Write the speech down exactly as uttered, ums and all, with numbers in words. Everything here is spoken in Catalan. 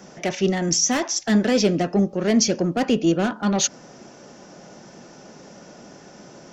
que finançats en règim de concurrència competitiva en els